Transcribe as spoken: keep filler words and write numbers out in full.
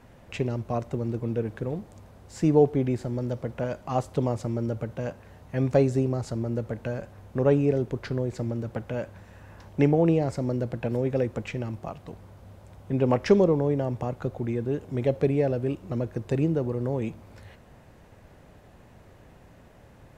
பற்றி நாம் பார்த்து வந்து கொண்டிருக்கிறோம். சிஓபிடி சம்பந்தப்பட்ட, ஆஸ்துமா சம்பந்தப்பட்ட, எம்பைசீமா சம்பந்தப்பட்ட, நுரையீரல் புற்றுநோய் சம்பந்தப்பட்ட, நிமோனியா சம்பந்தப்பட்ட நோய்களை பற்றி நாம் பார்த்தோம். இன்று மற்றொரு நோய் நாம் பார்க்கக்கூடியது மிகப்பெரிய அளவில் நமக்கு தெரிந்த ஒரு நோய்,